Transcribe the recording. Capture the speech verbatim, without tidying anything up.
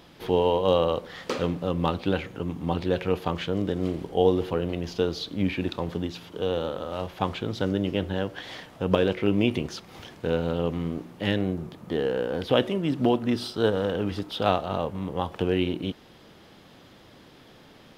For uh, a, a multilateral, multilateral function, then all the foreign ministers usually come for these uh, functions, and then you can have uh, bilateral meetings. Um, and uh, so I think these both these uh, visits are, are marked a very